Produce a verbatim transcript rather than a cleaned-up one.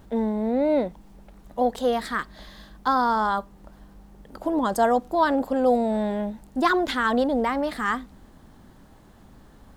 อืมโอเคค่ะเอ่อคุณหมอจะรบกวนคุณลุงย่ำเท้านิดนึงได้ไหมคะ